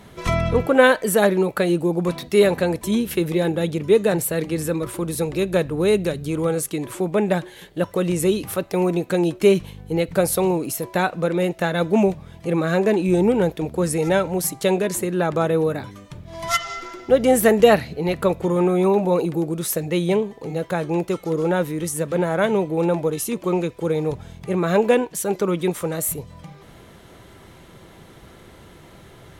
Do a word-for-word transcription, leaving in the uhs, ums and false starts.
kuna zarino kan yigogo batute yankangti février anda girbe gan sargir zamar fodu zonge gadwega jirwana skin fo banda la kolizai fatten woni kan ite ine kan songo isata barmen taragumo irma hangan yenu nantum ko zena musi cangar sai labare wora no din zandar ine kan corona yon bon igogudu sandayen ine ka ginte coronavirus zabana rano go nan borisi ko nge kureno irma hangan santorojin funasi